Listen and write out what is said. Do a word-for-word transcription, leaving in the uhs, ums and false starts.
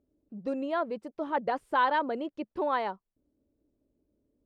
ਦੁਨੀਆ ਵਿੱਚ ਤੁਹਾਡਾ ਸਾਰਾ ਮਨੀ ਕਿੱਥੋਂ ਆਇਆ?